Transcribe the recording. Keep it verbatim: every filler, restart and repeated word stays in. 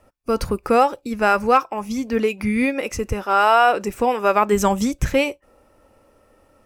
votre corps, il va avoir envie de légumes, et cetera. Des fois, on va avoir des envies très